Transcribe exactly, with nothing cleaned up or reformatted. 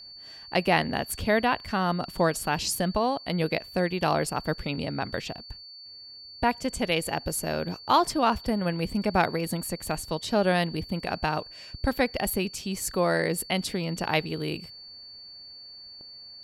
Again, that's care.com forward slash simple, and you'll get thirty dollars off a premium membership. Back to today's episode. All too often when we think about raising successful children, we think about perfect S A T scores, entry into Ivy League